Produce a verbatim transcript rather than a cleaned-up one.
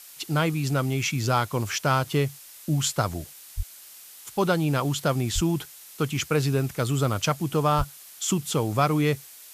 najvýznamnejší zákon v štáte, ústavu. V podaní na ústavný súd totiž prezidentka Zuzana Čaputová sudcov varuje,